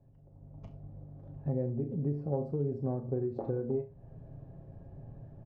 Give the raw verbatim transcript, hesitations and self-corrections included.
Again, th- this also is not very sturdy.